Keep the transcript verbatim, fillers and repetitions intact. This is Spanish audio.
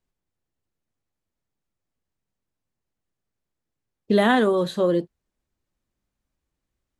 Claro, sobre